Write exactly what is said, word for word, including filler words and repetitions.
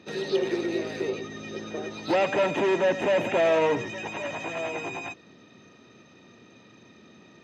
Welcome to the Tesco.